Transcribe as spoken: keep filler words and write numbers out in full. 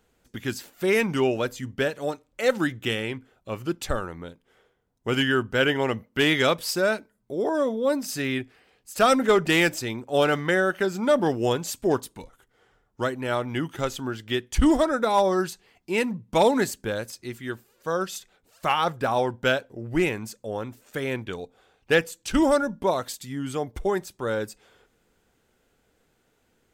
because FanDuel lets you bet on every game of the tournament. Whether you're betting on a big upset or a one seed, it's time to go dancing on America's number one sportsbook. Right now, new customers get two hundred dollars in bonus bets if your first five dollars bet wins on FanDuel. That's two hundred bucks to use on point spreads.